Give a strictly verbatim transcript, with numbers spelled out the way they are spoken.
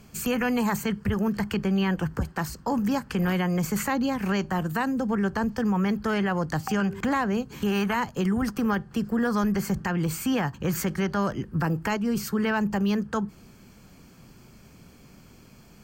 hicieron es hacer preguntas que tenían respuestas obvias, que no eran necesarias, retardando por lo tanto el momento de la votación clave, que era el último artículo donde se establecía el secreto bancario y su levantamiento